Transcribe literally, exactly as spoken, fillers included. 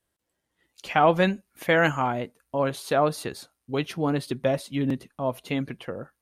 Kelvin, Fahrenheit or Celsius, which one is the best unit of temperature?